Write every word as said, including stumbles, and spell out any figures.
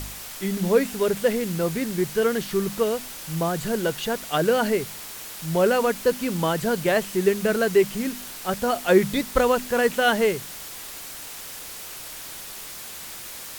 इनव्हॉइसवरचं हे नवीन वितरण शुल्क माझ्या लक्षात आलं आहे. मला वाटतं की माझ्या गॅस सिलेंडरला देखील आता ऐटीत प्रवास करायचा आहे.